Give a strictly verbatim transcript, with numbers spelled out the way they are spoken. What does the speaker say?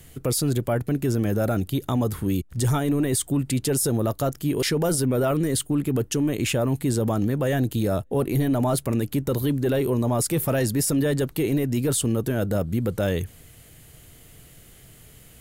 Personal department के जिम्मेदारान की आमद हुई, जहां इन्होंने स्कूल टीचर से मुलाकात की और शोबा जिम्मेदार ने स्कूल के बच्चों में इशारों की जबान में बयान किया और इन्हें नमाज पढ़ने की तरगीब दिलाई और नमाज के फराइज भी समझाए, जबकि इन्हें दीगर सुन्नतें आदाब भी बताए।